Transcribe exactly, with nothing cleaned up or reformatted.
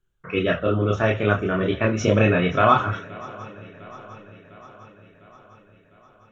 porque ya todo el mundo sabe que en Latinoamérica en diciembre nadie trabaja.